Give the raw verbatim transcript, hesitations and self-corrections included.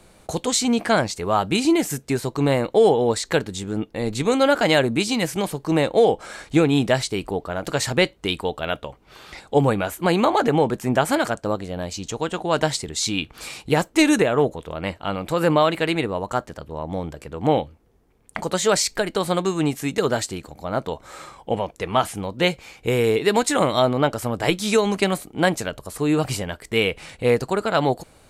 今年に関してはビジネスっていう側面をしっかりと自分、えー、自分の中にあるビジネスの側面を世に出していこうかなとか喋っていこうかなと思います。まあ今までも別に出さなかったわけじゃないし、ちょこちょこは出してるし、やってるであろうことはね、あの当然周りから見れば分かってたとは思うんだけども、今年はしっかりとその部分についてを出していこうかなと思ってますので、えー、で、もちろん、あの、なんかその大企業向けのなんちゃらとかそういうわけじゃなくて、えーと、これからもう